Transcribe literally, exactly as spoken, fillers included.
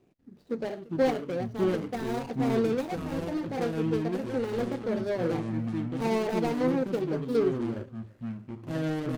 súper fuerte, o sea, está, o sea, en enero estaba como cuarenta y siete aproximadamente por dólar, ahora vamos en ciento quince. Ahora